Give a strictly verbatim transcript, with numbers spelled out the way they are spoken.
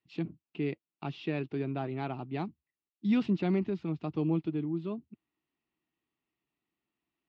che ha scelto di andare in Arabia. Io sinceramente sono stato molto deluso.